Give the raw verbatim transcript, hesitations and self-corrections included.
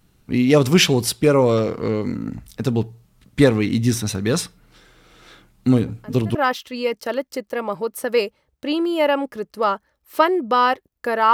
И я вот вышел вот с первого, э, это был первый единственный собес. Мы друг друга... Антарष्ट्रीय चलच्चित्र महोत्सवे प्रीमियरं कृत्वा फन् बार् करा